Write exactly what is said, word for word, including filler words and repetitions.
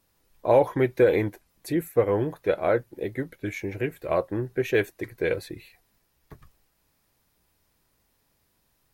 Auch mit der Entzifferung der alten ägyptischen Schriftarten beschäftigte er sich.